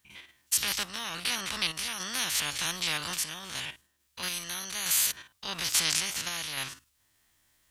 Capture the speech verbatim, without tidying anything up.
sprätta magen på min granne för att han ljög om sin ålder. Och innan dess, obetydligt värre.